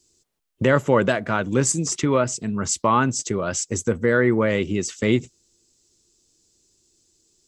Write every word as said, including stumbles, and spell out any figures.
Therefore, that God listens to us and responds to us is the very way he is faithful